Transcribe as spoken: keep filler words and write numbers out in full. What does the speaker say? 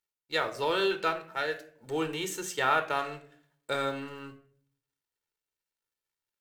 ja, soll dann halt wohl nächstes Jahr dann, ähm